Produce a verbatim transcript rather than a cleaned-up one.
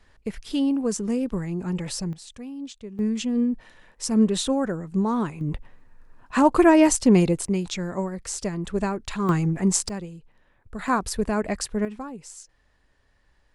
if Keene was laboring under some strange delusion, some disorder of mind, how could I estimate its nature or extent without time and study, perhaps without expert advice?